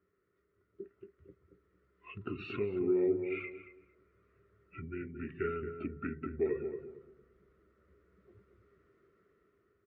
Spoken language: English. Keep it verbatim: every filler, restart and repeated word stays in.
And the sun rose, and men began to bid the boy.